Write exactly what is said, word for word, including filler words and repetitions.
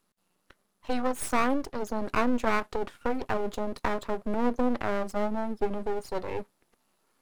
He was signed as an undrafted free agent out of Northern Arizona University.